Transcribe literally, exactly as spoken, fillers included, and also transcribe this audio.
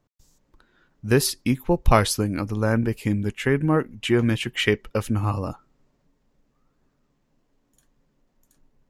This equal parcelling of the land became the trademark geometric shape of Nehala.